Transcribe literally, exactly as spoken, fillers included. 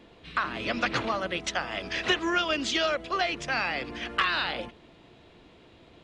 I am the quality time that ruins your playtime. I